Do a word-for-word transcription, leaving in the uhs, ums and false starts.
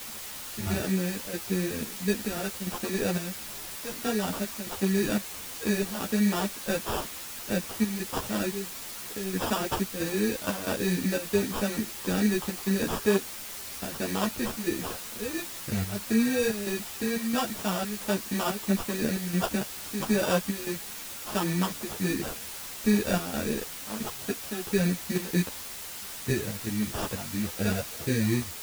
Det her med, at øh, hvem det er, der kontrollerer hvad. Den, der lader sig kontrollere, øh, har den magt, at, at trække øh, sig tilbage, og øh, lade den, som gerne vil kontrollere selv, altså magtesløs. Øh? Ja. Og det, øh, det er langt farligt for meget kontrollerende mennesker. Det der, at øh, som magtesløs, det er øh, angstprovokerende nummer et. Det er det mest, der er